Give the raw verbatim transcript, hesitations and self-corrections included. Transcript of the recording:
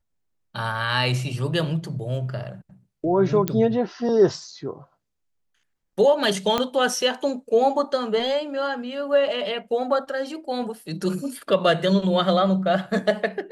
Ah, esse jogo é muito bom, cara. O Muito joguinho bom. difícil. Pô, mas quando tu acerta um combo também, meu amigo, é, é- é combo atrás de combo, filho. Tu fica batendo no ar lá no carro.